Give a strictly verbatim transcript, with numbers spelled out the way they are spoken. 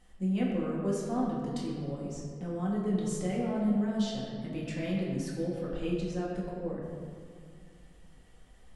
The emperor was fond of the two boys and wanted them to stay on in Russia and be trained in the school for pages of the court.